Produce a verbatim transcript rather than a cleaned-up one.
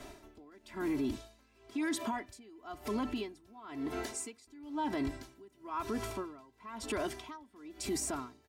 for eternity. Here's part two of Philippians one, six through eleven with Robert Furrow, pastor of Calvary, Tucson.